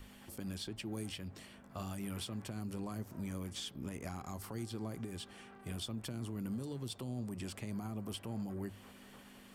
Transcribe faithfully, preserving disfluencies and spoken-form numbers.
In a situation, uh, you know, sometimes in life, you know, it's, I'll, I'll phrase it like this, you know, sometimes we're in the middle of a storm, we just came out of a storm, or we're